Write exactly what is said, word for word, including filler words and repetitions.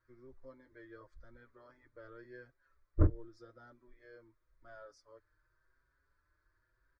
شروع کنیم به یافتن راهی برای پل زدن روی مرزها.